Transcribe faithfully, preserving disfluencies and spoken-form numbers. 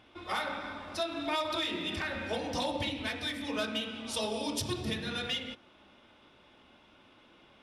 啊，这猫队，你看红头兵来对付人民，手无寸铁的人民。